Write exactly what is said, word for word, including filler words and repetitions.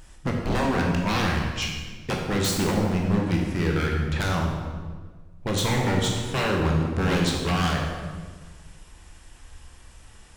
McLaren Orange, it was the only movie theater in town, was almost full when the boys arrived.